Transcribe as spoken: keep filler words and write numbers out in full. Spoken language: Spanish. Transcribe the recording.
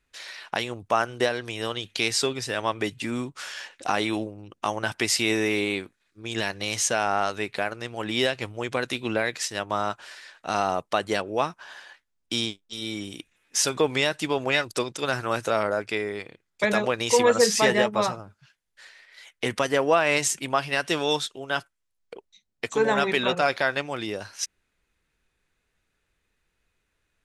Hay un pan de almidón y queso que se llama mbejú. Hay un, a una especie de milanesa de carne molida que es muy particular que se llama ah, payaguá. Y, y son comidas tipo muy autóctonas nuestras, ¿verdad? Que, que están Bueno, ¿cómo buenísimas. es No sé el si allá payagua? pasa. El payaguá es, imagínate vos, una, es como Suena una muy pelota raro. de carne molida.